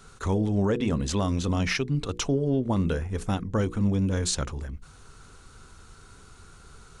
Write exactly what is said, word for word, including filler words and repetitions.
Cold already on his lungs, and I shouldn't at all wonder if that broken window settled him.